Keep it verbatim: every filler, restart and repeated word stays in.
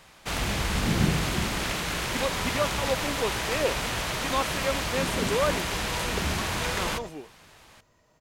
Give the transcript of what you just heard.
Que Deus falou com você que nós seremos vencedores. Não, não vou.